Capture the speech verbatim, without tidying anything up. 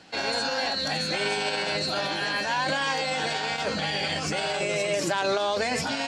Lo